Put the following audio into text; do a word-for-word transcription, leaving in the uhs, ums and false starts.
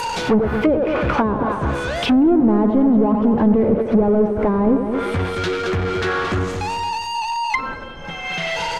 with thick clouds. Can you imagine walking under its yellow skies?